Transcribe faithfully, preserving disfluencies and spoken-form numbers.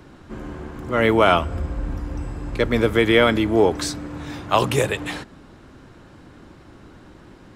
Very well. Get me the video and he walks. I'll get it.